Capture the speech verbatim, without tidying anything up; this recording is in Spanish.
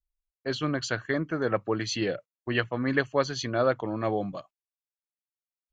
Es un ex agente de la policía, cuya familia fue asesinada con una bomba.